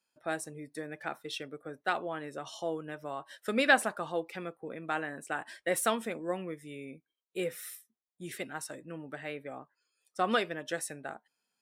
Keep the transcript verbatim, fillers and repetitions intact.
person who's doing the catfishing, because that one is a whole never. For me, that's like a whole chemical imbalance. Like there's something wrong with you if you think that's like normal behavior. So I'm not even addressing that.